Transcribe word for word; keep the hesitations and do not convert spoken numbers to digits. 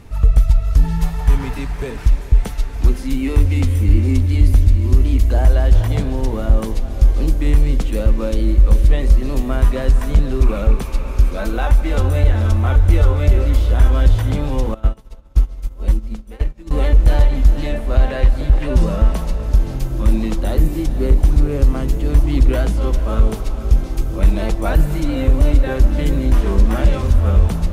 mo ti yó bí fèrè Jésù orí kalaṣí mo wà o ń gbé mi jù àbáyé offense inú magazine ló wà o wàlápì ọ̀wẹ́ yàrá má pì ọ̀wẹ́ oríṣà máṣí mo wà o when the bedroom enter the play father jíjò wà o on the taxi bedroom ẹ̀ máa jó bí grasshopper o when I pass the way that finish o máa yọ̀ fà o.